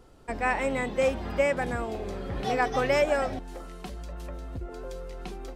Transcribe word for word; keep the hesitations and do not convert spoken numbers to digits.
Acá en el D I T van a un megacolegio.